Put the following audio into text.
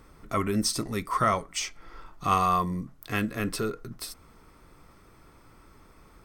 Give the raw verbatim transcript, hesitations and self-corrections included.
I would instantly crouch um, and and to, to